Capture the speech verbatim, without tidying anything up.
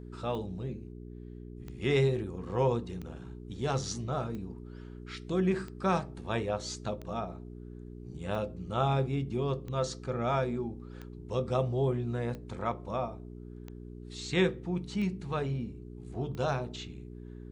холмы. Верю, Родина, я знаю, что легка твоя стопа, не одна ведет нас к краю богомольная тропа. Все пути твои в удаче,